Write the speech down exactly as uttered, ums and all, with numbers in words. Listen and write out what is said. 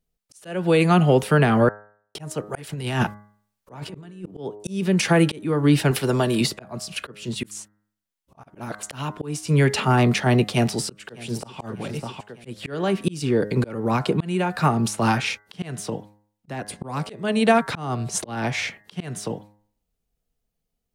Instead of waiting on hold for an hour, cancel it right from the app. Rocket Money will even try to get you a refund for the money you spent on subscriptions. You Stop wasting your time trying to cancel subscriptions the hard way. Make your life easier and go to rocketmoney.com slash cancel. That's rocketmoney.com slash cancel.